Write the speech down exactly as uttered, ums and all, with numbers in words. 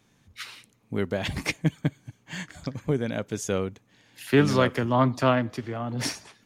We're back with an episode. Feels like a long time, to be honest.